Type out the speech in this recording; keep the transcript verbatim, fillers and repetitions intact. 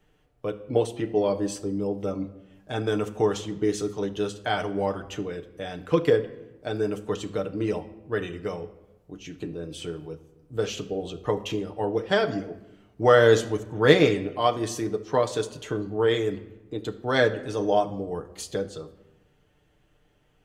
but most people obviously milled them. And then of course you basically just add water to it and cook it. And then of course you've got a meal ready to go, which you can then serve with vegetables or protein or what have you. Whereas with grain, obviously the process to turn grain into bread is a lot more extensive.